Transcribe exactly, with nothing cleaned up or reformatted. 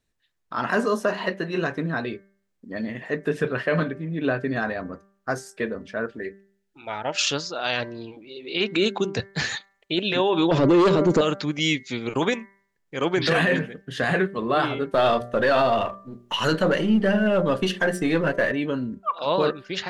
انا حاسس اصلا الحته دي اللي هتنهي عليه، يعني حته الرخامه اللي فيه دي اللي هتنهي عليه عامه، حاسس كده مش عارف ليه. ما اعرفش يز- يعني ايه ايه كنت ايه اللي هو بيقول حاطط ايه، حاطط ار اتنين دي في روبن؟ يا روبن مش ده ولا مين عارف ده؟ مش عارف والله، ايه؟ حاططها بطريقه، حاططها بعيده، ما فيش حارس يجيبها تقريبا. اه كل مفيش